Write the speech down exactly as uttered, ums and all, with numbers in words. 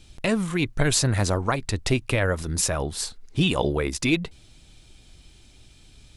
Every person has a right to take care of themselves. He always did.